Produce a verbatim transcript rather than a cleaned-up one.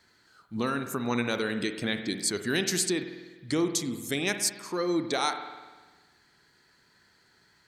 learn from one another and get connected. So if you're interested, go to vance crowe dot